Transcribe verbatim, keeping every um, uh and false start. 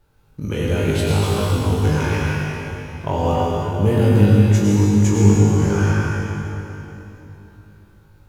میرا رشتہ ختم ہو گیا ہے اور میرا دل چور چور ہو گیا ہے۔